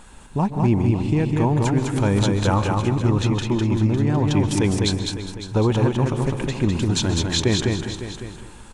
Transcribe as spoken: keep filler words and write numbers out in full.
Like Mimi, he had gone through the phase of doubting inability to believe in the reality of things, though it had not affected him to the same extent.